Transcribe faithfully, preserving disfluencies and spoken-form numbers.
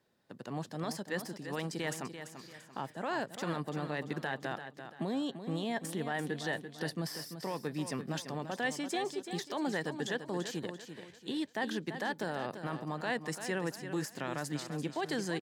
потому что оно соответствует его интересам. А второе, в чем нам помогает Big Data, мы не сливаем бюджет. То есть мы строго видим, на что мы потратили деньги и что мы за этот бюджет получили. И также Big Data нам помогает тестировать быстро различные гипотезы